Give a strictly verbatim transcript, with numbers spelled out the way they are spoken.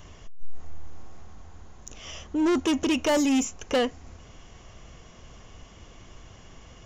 ну ты приколистка